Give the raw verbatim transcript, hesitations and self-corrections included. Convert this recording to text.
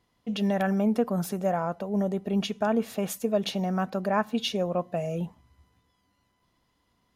È generalmente considerato uno dei principali festival cinematografici europei.